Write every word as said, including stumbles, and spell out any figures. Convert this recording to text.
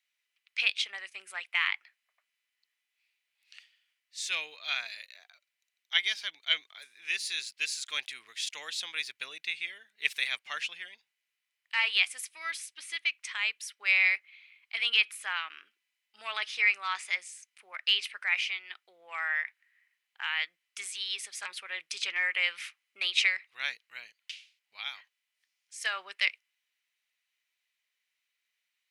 pitch and other things like that. So, uh, I guess I'm, I'm. This is this is going to restore somebody's ability to hear if they have partial hearing. Uh, yes, it's for specific types where I think it's um more like hearing loss as for age progression or uh disease of some sort of degenerative nature. Right, right. Wow. So with the